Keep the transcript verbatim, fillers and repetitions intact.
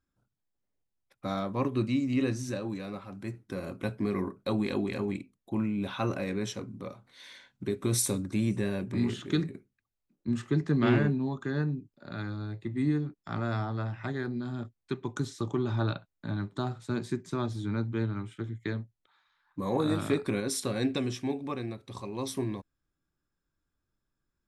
فبرضه دي دي لذيذة قوي. انا حبيت بلاك ميرور قوي قوي قوي. كل حلقة يا باشا ب- بقصة جديدة ب... مشكلة ب... مشكلتي معاه إن مم. هو كان آه كبير على على حاجة إنها بتبقى قصة كل حلقة، يعني بتاع س- ست سبع سيزونات باين، أنا مش فاكر كام. ما هو دي آه الفكرة يا اسطى، انت مش مجبر انك تخلصه النهاردة.